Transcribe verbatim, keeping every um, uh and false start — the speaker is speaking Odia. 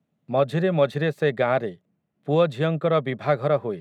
ମଝିରେ ମଝିରେ ସେ ଗାଁରେ, ପୁଅଝିଅଙ୍କର ବିଭାଘର ହୁଏ ।